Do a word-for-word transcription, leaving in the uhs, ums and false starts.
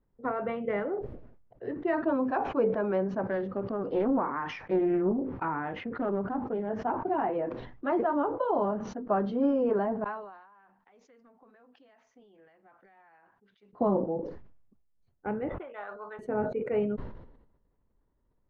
Fala bem dela? Pior que eu nunca fui também nessa praia de Cotonou. Eu acho, eu acho que eu nunca fui nessa praia. Mas é uma boa. Você pode levar lá. Aí vocês vão comer o que assim? Levar pra curtir como? A minha filha, eu vou ver se ela fica aí no